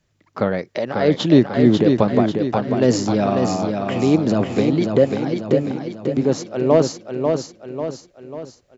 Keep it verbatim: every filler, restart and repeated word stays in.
Correct, and I actually agree with that part. But unless their claims are valid, then I think because a loss, a loss, a loss, a loss.